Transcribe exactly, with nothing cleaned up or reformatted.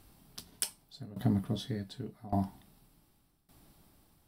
So we'll come across here to our